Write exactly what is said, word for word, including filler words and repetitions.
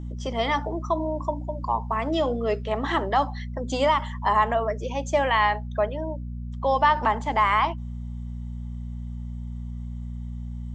chị thấy là cũng không không không có quá nhiều người kém hẳn đâu. Thậm chí là ở Hà Nội bọn chị hay trêu là có những cô bác bán trà đá ấy,